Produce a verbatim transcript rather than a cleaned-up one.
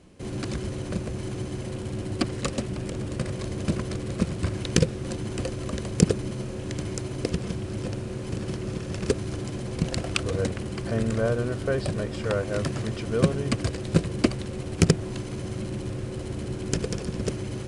Go ahead and ping that interface and make sure I have reachability.